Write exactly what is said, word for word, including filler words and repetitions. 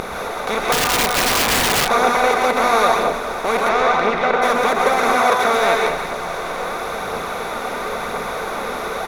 भीतर में